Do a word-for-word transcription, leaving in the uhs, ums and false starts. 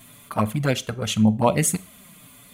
کافی داشته باشیم و باعث